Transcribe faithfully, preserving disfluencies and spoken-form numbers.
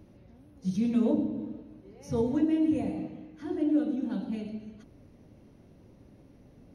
Did you know? So women here, how many of you have heard